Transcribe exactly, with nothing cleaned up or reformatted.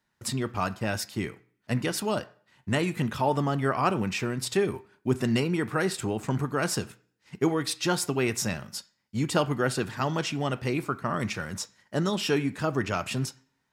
in your podcast queue. And guess what? Now you can call them on your auto insurance too with the Name Your Price tool from Progressive. It works just the way it sounds. You tell Progressive how much you want to pay for car insurance, and they'll show you coverage options